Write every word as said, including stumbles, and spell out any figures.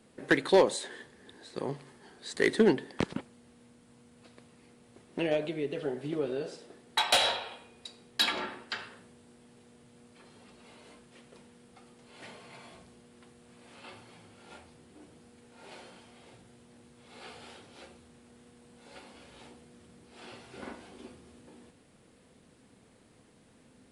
pretty close. So stay tuned. Anyway, I'll give you a different view of this.